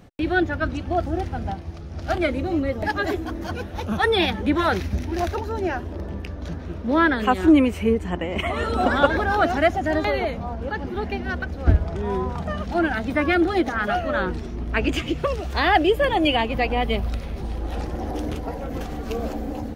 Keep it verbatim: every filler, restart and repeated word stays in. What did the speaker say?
리본 잠깐 뭐 더랬단다. 언니 리본 왜 더? 언니 리본. 우리가 청순이야. 뭐 하는? 가수님이 제일 잘해. 아 그래 잘했어 잘했어. 네, 딱 그렇게가 딱 좋아요. 음. 오늘 아기자기한 분이 다 안 왔구나. 아기자기한 분. 아 미선 언니가 아기자기하지.